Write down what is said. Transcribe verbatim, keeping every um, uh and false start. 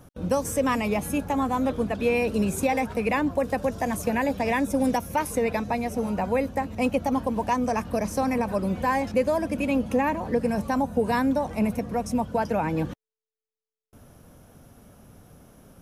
Dos semanas y así estamos dando el puntapié inicial a este gran puerta a puerta nacional, esta gran segunda fase de campaña segunda vuelta, en que estamos convocando las corazones, las voluntades de todos los que tienen claro lo que nos estamos jugando en estos próximos cuatro años.